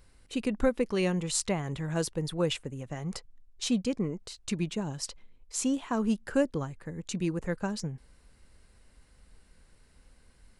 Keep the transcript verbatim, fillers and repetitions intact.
She could perfectly understand her husband's wish for the event. She didn't, to be just, see how he could like her to be with her cousin.